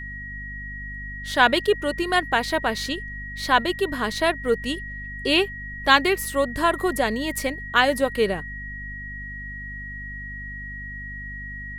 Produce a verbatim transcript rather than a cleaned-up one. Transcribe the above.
সাবেকি প্রতিমার পাশাপাশি সাবেকি ভাষার প্রতি এ তাঁদের শ্রদ্ধার্ঘ্য জানিয়েছেন আয়োজকেরা।